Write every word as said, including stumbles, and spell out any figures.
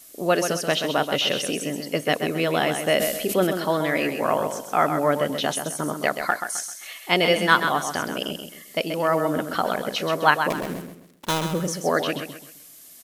what is so special about this show season is that we realize that people in the culinary world are more than just the sum of their parts. And it is not lost on me that you are a woman of color, that you are a black woman um, who is forging